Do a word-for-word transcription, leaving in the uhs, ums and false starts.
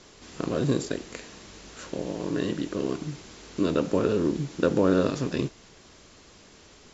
but this is like for many people one the boiler room the boiler or something